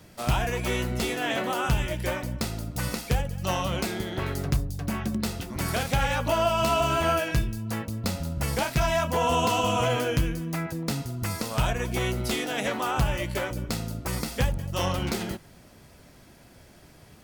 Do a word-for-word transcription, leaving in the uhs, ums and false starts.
Аргентина, Ямайка, пять ноль. Какая боль, какая боль. Аргентина, Ямайка, пять ноль.